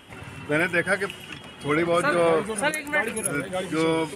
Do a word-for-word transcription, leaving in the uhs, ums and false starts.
मैंने देखा कि थोड़ी बहुत जो जो